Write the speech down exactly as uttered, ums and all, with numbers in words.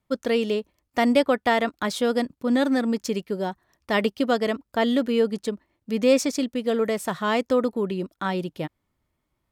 പാടലിപുത്രയിലെ തന്റെ കൊട്ടാരം അശോകൻ പുനർനിർമ്മിച്ചിരിക്കുക തടിക്കു പകരം കല്ലുപയോഗിച്ചും വിദേശശില്പികളുടെ സഹായത്തോടുകൂടിയും ആയിരിക്കാം